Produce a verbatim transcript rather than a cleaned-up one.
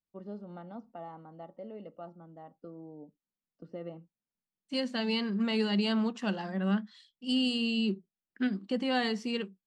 recursos humanos para mandártelo y le puedas mandar tu, tu C V. Sí, está bien, me ayudaría mucho, la verdad. Y, ¿qué te iba a decir?